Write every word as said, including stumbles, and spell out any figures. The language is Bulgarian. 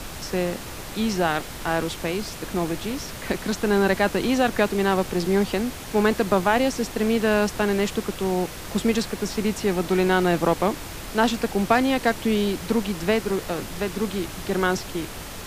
се Изар Aerospace Technologies, кръстене на реката Изар, която минава през Мюнхен. В момента Бавария се стреми да стане нещо като космическата Силициева долина на Европа. Нашата компания, както и други две, две други германски